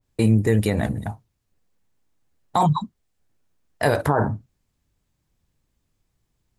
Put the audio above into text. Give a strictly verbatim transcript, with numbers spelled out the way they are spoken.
indirgenemiyor. Ama evet, pardon.